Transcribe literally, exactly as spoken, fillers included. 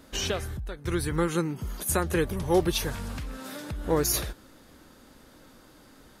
Щас, так, друзі, ми вже в центрі Дрогобича. Ось.